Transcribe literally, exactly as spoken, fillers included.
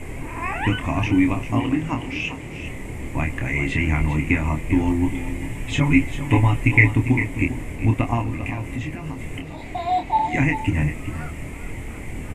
jotka asuivat Almen haussa. Vaikka ei se ihan oikea hattu ollut. Se oli tomaattikeittokurkki, mutta Almi käytti sitä hattua. Ja hetkinen, hetkinen.